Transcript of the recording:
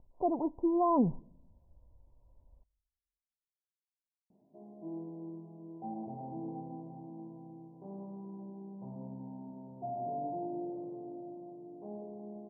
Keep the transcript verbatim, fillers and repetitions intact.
that it was too long.